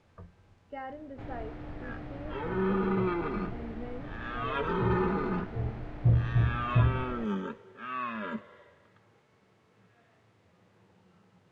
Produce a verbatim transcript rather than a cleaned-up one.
Karen decides to stay and rent